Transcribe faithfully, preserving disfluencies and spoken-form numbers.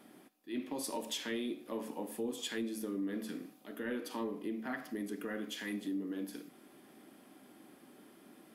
The impulse of, change, of, of force changes the momentum. A greater time of impact means a greater change in momentum.